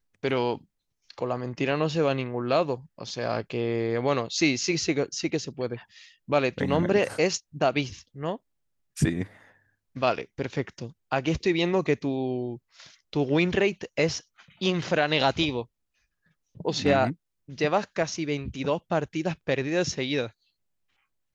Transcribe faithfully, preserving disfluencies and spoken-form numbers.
pero con la mentira no se va a ningún lado. O sea que, bueno, sí, sí, sí, que- sí que se puede. Vale, tu Venga, nombre venga. es David, ¿no? Sí. Vale, perfecto. Aquí estoy viendo que tu, tu win rate es infranegativo. O sea, Ujú. llevas casi veintidós partidas perdidas seguidas.